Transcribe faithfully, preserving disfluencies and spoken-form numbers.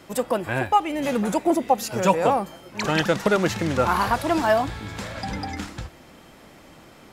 무조건 네. 솥밥 있는 데는 무조건 솥밥 시켜야 무조건. 돼요? 저는 일단 토렴을 시킵니다. 아, 토렴 가요?